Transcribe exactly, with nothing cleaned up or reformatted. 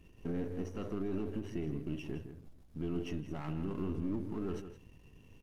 è stato reso più semplice, velocizzando lo sviluppo del